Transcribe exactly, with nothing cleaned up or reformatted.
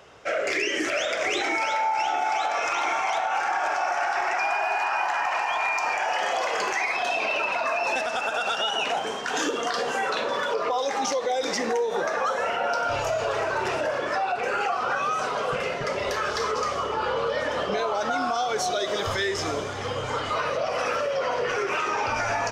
O Paulo quis jogar ele de novo. Meu, animal isso daí que ele fez, mano.